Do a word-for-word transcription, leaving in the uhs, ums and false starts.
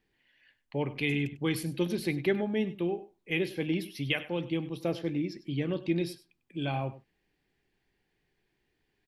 Porque pues entonces, ¿en qué momento eres feliz si ya todo el tiempo estás feliz y ya no tienes la